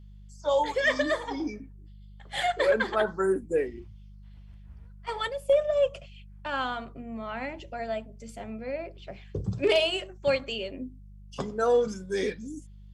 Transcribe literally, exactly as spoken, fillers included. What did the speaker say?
So easy. When's my birthday? I want to say like um March or like December. Sure. May fourteenth. She knows this.